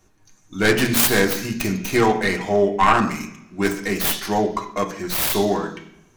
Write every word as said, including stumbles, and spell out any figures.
Legend says he can kill a whole army with a stroke of his sword.